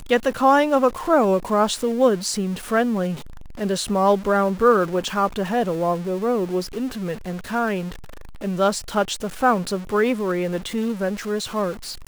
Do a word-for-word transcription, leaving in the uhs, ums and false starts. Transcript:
Yet the cawing of a crow across the woods seemed friendly, and a small brown bird which hopped ahead along the road was intimate and kind, and thus touched the fount of bravery in the two venturous hearts.